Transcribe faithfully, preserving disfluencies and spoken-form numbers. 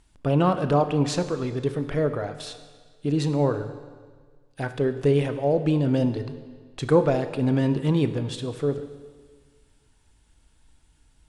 By not adopting separately the different paragraphs, it is in order, after they have all been amended, to go back and amend any of them still further.